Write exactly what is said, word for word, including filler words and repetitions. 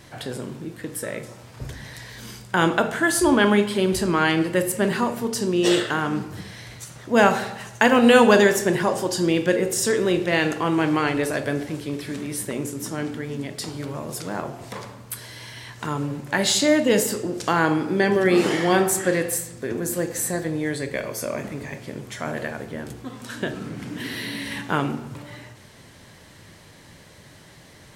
Baptism, you could say. Um, a personal memory came to mind that's been helpful to me. Um, well, I don't know whether it's been helpful to me, but it's certainly been on my mind as I've been thinking through these things, and so I'm bringing it to you all as well. Um, I shared this um, memory once, but it's it was like seven years ago, so I think I can trot it out again. um,